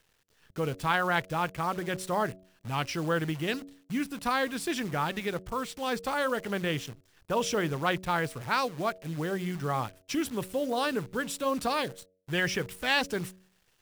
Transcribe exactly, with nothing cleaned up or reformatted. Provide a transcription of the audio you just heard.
Go to Tire Rack dot com to get started. Not sure where to begin? Use the Tire Decision Guide to get a personalized tire recommendation. They'll show you the right tires for how, what, and where you drive. Choose from the full line of Bridgestone tires. They're shipped fast and...